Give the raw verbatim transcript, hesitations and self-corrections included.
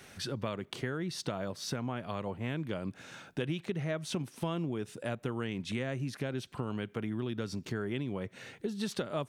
about a Carry-style semi-auto handgun that he could have some fun with at the range. Yeah, he's got his permit, but he really doesn't carry anyway. It's just a, a